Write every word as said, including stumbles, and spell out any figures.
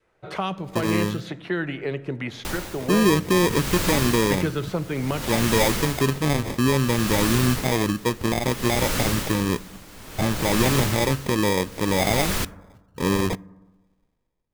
top of financial security and it can be stripped away because of something much